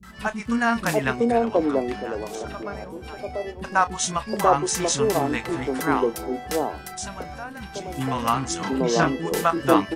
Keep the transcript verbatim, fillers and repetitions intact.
At ito na ang kanilang ikalawang kampiyonato. Matapos makuha ang Season two leg three crown. Samantalang J D Malonzo, isang putback dunk